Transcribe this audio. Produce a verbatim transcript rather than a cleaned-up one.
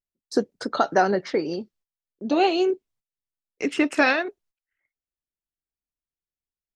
to, to cut down a tree. Dwayne, it's your turn.